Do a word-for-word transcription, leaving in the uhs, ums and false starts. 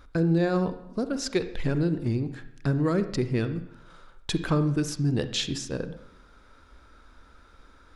And now let us get pen and ink and write to him to come this minute, she said.